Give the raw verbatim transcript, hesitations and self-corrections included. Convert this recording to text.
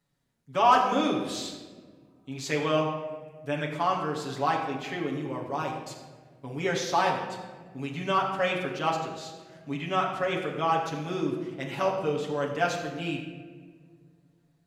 God moves. You can say, well, then the converse is likely true, and you are right. When we are silent, when we do not pray for justice, we do not pray for God to move and help those who are in desperate need,